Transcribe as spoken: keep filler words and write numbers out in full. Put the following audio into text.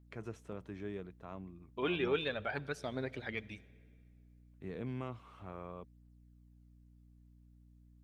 كذا استراتيجية للتعامل قول لي مع قول لي انا الموقف. بحب اسمع منك الحاجات دي. يا إما آه،